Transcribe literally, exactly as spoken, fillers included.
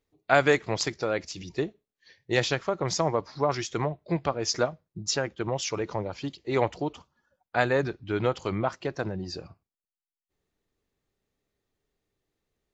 avec mon secteur d'activité. Et à chaque fois, comme ça, on va pouvoir justement comparer cela directement sur l'écran graphique et entre autres à l'aide de notre Market Analyzer.